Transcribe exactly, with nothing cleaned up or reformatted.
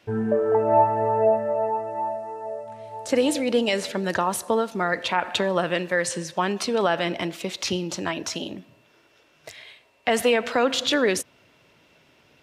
Today's reading is from the Gospel of Mark, chapter eleven, verses one to eleven and fifteen to nineteen. As they approached Jerusalem,